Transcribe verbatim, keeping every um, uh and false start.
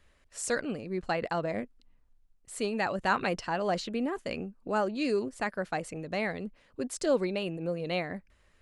"Certainly," replied Albert, "seeing that without my title I should be nothing, while you, sacrificing the Baron, would still remain the millionaire."